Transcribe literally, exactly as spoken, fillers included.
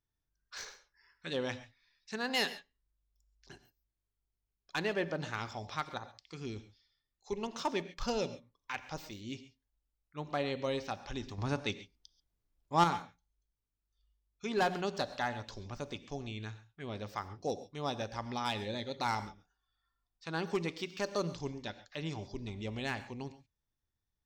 เข้าใจไหมฉะนั้นเนี่ยอันนี้เป็นปัญหาของภาครัฐก็คือคุณต้องเข้าไปเพิ่มอัดภาษีลงไปในบริษัทผลิตถุงพลาสติกว่าเฮ้ยรัฐมันต้องจัดการกับถุงพลาสติกพวกนี้นะไม่ว่าจะฝังกบไม่ว่าจะทำลายหรืออะไรก็ตามฉะนั้นคุณจะคิดแค่ต้นทุนจากไอ้นี่ของคุณอย่างเดียวไม่ได้คุณต้อง